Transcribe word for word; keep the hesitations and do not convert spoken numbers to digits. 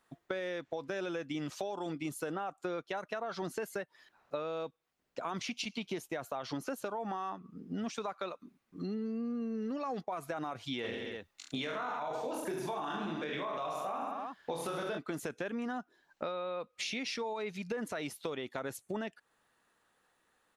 pe podelele din forum, din Senat, chiar, chiar ajunsese, am și citit chestia asta, ajunsese Roma, nu știu dacă, nu la un pas de anarhie. Era, au fost câțiva ani în perioada asta, o să vedem când se termină, și e și o evidență a istoriei care spune că